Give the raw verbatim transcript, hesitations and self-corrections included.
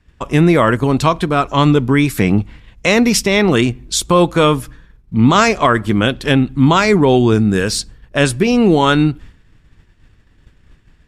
in the article and talked about on the briefing, Andy Stanley spoke of my argument and my role in this as being one